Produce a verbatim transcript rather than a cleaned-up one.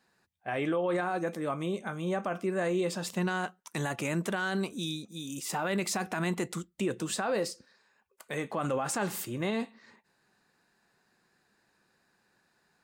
Ahí luego ya, ya te digo, a mí, a mí a partir de ahí, esa escena en la que entran y, y saben exactamente, tú, tío, tú sabes, eh, cuando vas al cine,